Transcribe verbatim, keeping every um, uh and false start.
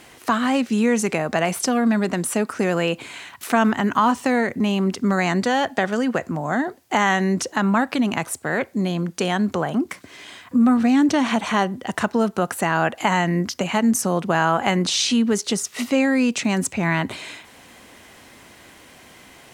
five years ago, but I still remember them so clearly, from an author named Miranda Beverly Whitmore and a marketing expert named Dan Blank. Miranda had had a couple of books out and they hadn't sold well, and she was just very transparent.